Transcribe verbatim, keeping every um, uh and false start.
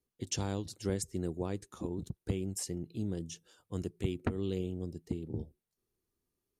A child dressed in a white coat paints an image on the paper laying on the table.